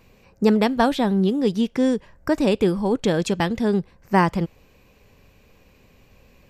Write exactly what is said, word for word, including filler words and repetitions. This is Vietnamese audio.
nhằm đảm bảo rằng những người di cư có thể tự hỗ trợ cho bản thân và thành